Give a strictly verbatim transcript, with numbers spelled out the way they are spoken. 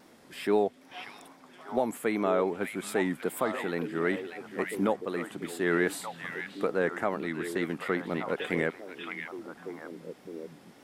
Sure. One female has received a facial injury. It's not believed to be serious, but they're currently receiving treatment at King Ed.